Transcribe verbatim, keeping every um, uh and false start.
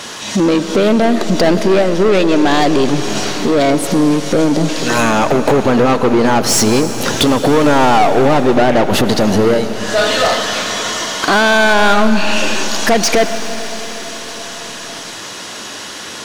Nimeipenda tamthilia nzuri yenye maadili. Yes, nimeipenda. Na uko upande wako binafsi, tunakuona wapi baada ya kushuti tamthilia hii? Ah, uh, katika